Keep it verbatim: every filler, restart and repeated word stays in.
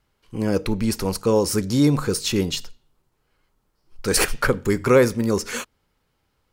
это убийство, он сказал «The game has changed». То есть как бы игра изменилась.